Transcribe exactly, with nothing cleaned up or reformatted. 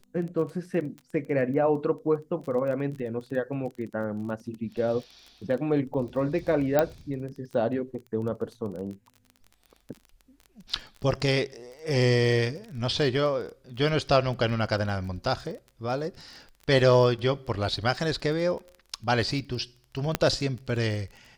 entonces se, se crearía otro puesto, pero obviamente ya no sería como que tan masificado. O sea, como el control de calidad y es necesario que esté una persona ahí. Porque, eh, no sé, yo, yo no he estado nunca en una cadena de montaje, ¿vale? Pero yo, por las imágenes que veo, vale, sí, tú, tú montas siempre